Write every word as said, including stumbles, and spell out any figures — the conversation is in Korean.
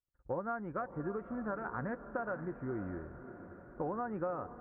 원안위가 제대로 심사를 안 했다라는 게 주요 이유예요. 원안위가